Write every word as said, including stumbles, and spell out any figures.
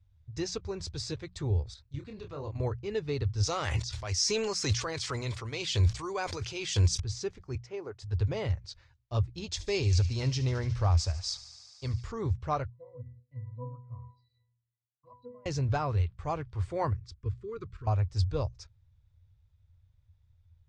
Discipline-specific tools. You can develop more innovative designs by seamlessly transferring information through applications specifically tailored to the demands of each phase of the engineering process. Improve product quality and lower costs. Optimize and validate product performance before the product is built.